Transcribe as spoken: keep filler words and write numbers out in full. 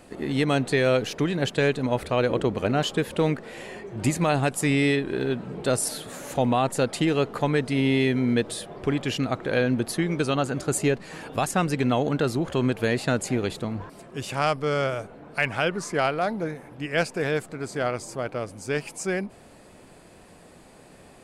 Jemand, der Studien erstellt im Auftrag der Otto-Brenner-Stiftung. Diesmal hat sie äh, das Format Satire, Comedy mit politischen aktuellen Bezügen besonders interessiert. Was haben Sie genau untersucht und mit welcher Zielrichtung? Ich habe ein halbes Jahr lang, die erste Hälfte des Jahres zweitausendsechzehn,